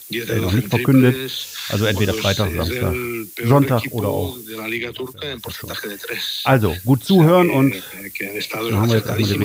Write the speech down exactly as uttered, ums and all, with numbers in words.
äh, noch nicht verkündet. Also entweder Freitag, Samstag, Sonntag oder auch. Also gut zuhören und dann haben wir jetzt